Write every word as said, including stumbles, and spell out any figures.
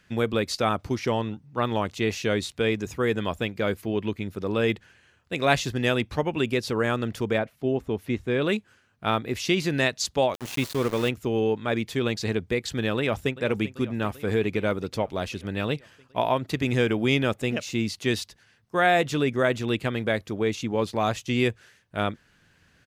Webb Star, Push On, Run Like Jess, Show Speed. The three of them, I think, go forward looking for the lead. I think Lashes Manelli probably gets around them to about fourth or fifth early. Um, if she's in that spot, she's sort of a length or maybe two lengths ahead of Bex Manelli, I think that'll be good enough for her to get over the top, Lashes Manelli. I'm tipping her to win. I think yep. she's just gradually, gradually coming back to where she was last year. Um,